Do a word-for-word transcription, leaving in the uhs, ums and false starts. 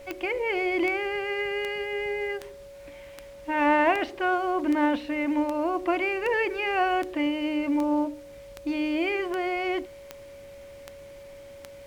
ліс, а чтоб нашему пригнятому язык